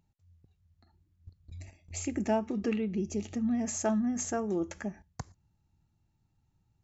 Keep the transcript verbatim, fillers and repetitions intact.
Всегда буду любить, ты моя самая солодка.